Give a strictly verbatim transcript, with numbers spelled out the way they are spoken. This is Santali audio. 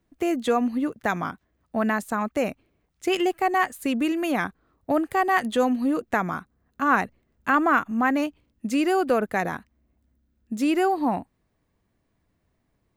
ᱛᱮ ᱡᱚᱢ ᱦᱩᱭᱩᱜ ᱛᱟᱢᱟ, ᱚᱱᱟ ᱥᱟᱶᱛᱮ ᱪᱮᱫ ᱞᱮᱠᱟᱱᱟᱜ ᱥᱤᱵᱤᱞ ᱢᱮᱭᱟ ᱚᱱᱠᱟᱱᱟᱜ ᱡᱚᱢ ᱦᱩᱭᱩᱜ ᱛᱟᱢᱟ ᱟᱨ ᱟᱢᱟᱜ ᱢᱟᱱᱮ ᱡᱤᱨᱟᱹᱣ ᱫᱚᱨᱠᱟᱨᱟ, ᱡᱤᱨᱟᱹᱣ ᱦᱚᱸ᱾